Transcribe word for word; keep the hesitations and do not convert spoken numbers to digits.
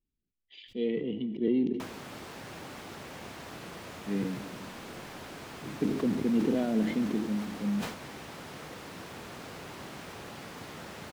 Eh, es increíble. eh, Pe- compenetra a la gente con, con-